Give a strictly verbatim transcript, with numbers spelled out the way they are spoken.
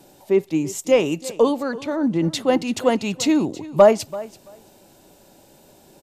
fifty states overturned in twenty twenty-two. Vice